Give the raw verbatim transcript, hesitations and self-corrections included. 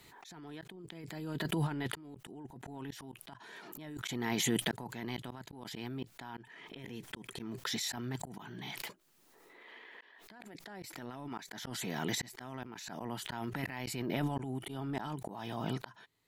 Samoja tunteita, joita tuhannet muut ulkopuolisuutta ja yksinäisyyttä kokeneet ovat vuosien mittaan eri tutkimuksissamme kuvanneet. Tarve taistella omasta sosiaalisesta olemassaolosta on peräisin evoluutiomme alkuajoilta,